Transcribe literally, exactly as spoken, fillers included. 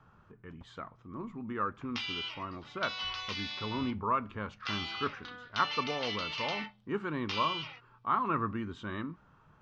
to Eddie South. And those will be our tunes for this final set of these Kaloni broadcast transcriptions. At the ball, that's all. If it ain't love, I'll never be the same.